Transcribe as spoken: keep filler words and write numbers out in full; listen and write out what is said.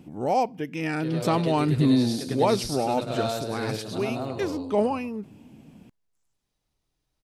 robbed again. Someone who was robbed just last week is going